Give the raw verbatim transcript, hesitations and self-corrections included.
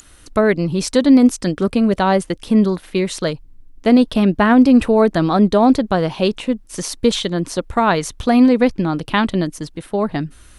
burden, he stood an instant looking with eyes that kindled fiercely. Then he came bounding toward them, undaunted by the hatred, suspicion and surprise plainly written on the countenances before him.